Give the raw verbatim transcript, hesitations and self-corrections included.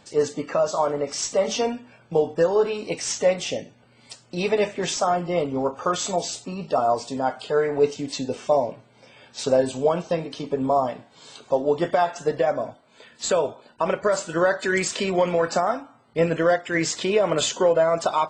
is because on an extension, mobility extension, even if you're signed in, your personal speed dials do not carry with you to the phone. So that is one thing to keep in mind. But we'll get back to the demo. So I'm going to press the directories key one more time. In the directories key, I'm going to scroll down to